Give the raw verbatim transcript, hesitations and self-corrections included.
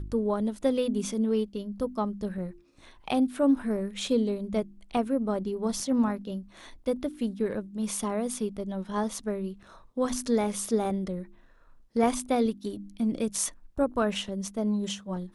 to one of the ladies in waiting to come to her, and from her she learned that everybody was remarking that the figure of Miss Sarah Satan of Halsbury was less slender, less delicate in its proportions than usual.